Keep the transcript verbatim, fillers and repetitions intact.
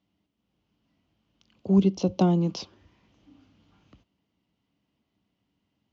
курица танец